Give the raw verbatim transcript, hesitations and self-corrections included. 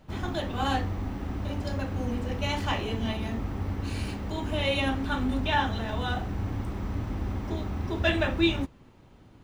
ถ้าเกิดว่าไม่เจอแบบปูจะแก้ไขยังไงอะกูพยายามทำทุกอย่างแล้วอะกูกูเป็นแบบผู้หญิง